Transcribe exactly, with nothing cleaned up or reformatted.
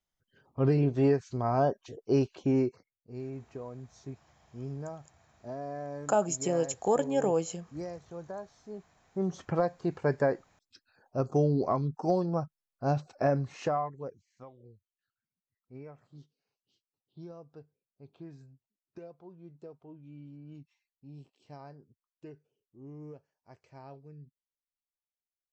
previous match, aka John Cena. Um, как yeah, сделать корни so, Рози? Yeah, so that seems pretty predictable. I'm going with um, Charlotte Flair here, here because W W E can't do a calendar